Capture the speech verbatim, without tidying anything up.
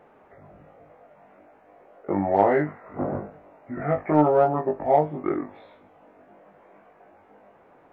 In life, you have to remember the positives.